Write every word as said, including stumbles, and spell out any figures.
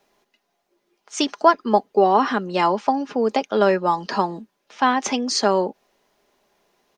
接骨木果含有豐富的類黃酮、花青素